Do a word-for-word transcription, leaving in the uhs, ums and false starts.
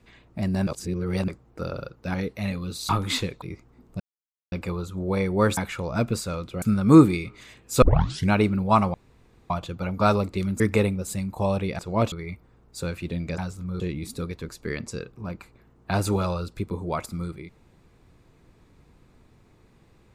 and then see Lorraine the diet, and it was oh shit, like, like it was way worse than actual episodes right in the movie. So you not even want to watch it, but I'm glad like Demon Slayer, you're getting the same quality as a watch movie. So if you didn't get as the movie, you still get to experience it like as well as people who watch the movie.